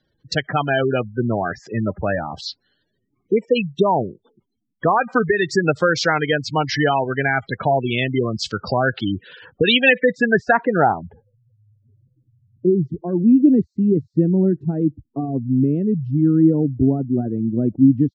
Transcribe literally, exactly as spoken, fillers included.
to come out of the North in the playoffs. If they don't, God forbid it's in the first round against Montreal, we're going to have to call the ambulance for Clarkey. But even if it's in the second round, is, are we going to see a similar type of managerial bloodletting like we just